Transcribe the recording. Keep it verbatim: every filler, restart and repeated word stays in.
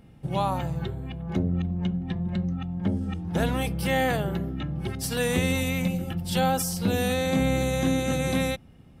Why? Then we can sleep, just sleep.